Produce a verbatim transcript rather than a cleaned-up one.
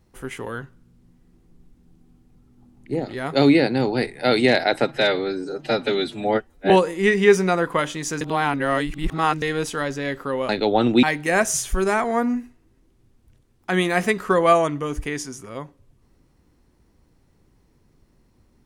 for sure. Yeah. Yeah. Oh yeah. No wait. Oh yeah. I thought that was. I thought there was more. Well, he, he has another question. He says, "Are you Mon Davis or Isaiah Crowell?" Like a one week. I guess for that one. I mean, I think Crowell in both cases, though.